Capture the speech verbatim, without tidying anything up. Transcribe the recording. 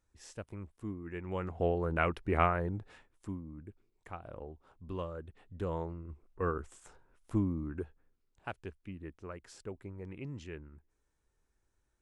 stuffing food in one hole and out behind. Food, Kyle, blood, dung, earth, food. Have to feed it like stoking an engine.